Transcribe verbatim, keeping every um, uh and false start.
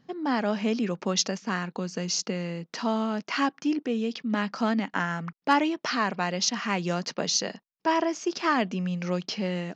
چه مراحلی رو پشت سر گذاشته تا تبدیل به یک مکان امن برای پرورش حیات باشه. بررسی کردیم این رو که